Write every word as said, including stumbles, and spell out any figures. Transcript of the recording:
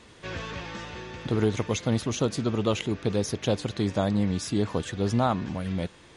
Dobro jutro, poštovani slušalci, dobrodošli u pedeset četvrto izdanje emisije Hoću da znam. Moje ime je